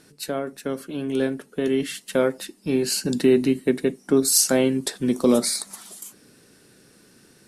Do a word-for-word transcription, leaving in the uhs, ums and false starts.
The Church of England parish church is dedicated to Saint Nicholas.